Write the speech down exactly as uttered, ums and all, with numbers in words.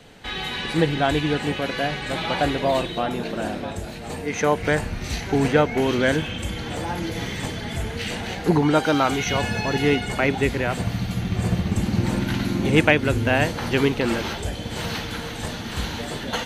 इसमें हिलाने की जरूरत नहीं पड़ता है, बस बटन दबाओ और पानी ऊपर आएगा। ये शॉप है पूजा बोरवेल, गुमला का नामी शॉप। और ये पाइप देख रहे हैं आप, यही पाइप लगता है ज़मीन के अंदर।